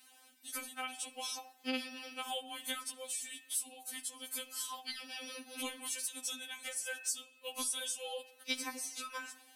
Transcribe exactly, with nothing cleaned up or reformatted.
你究竟哪里做不好？然后我一定要怎么去做，可以做得更好？所以我学这个正能量开始在这，而不是在说一开始就慢。